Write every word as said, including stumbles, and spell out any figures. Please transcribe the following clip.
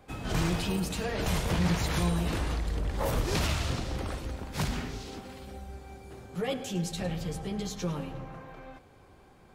Blue team's turret has been destroyed. Red team's turret has been destroyed.